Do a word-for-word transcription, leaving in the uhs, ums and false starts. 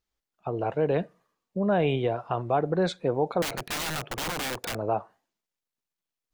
Al darrere, una illa amb arbres evoca la riquesa natural del Canadà.